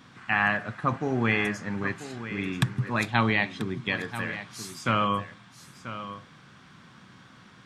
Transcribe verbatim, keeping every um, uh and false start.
at a couple ways in which we, like how we actually get it there. So, so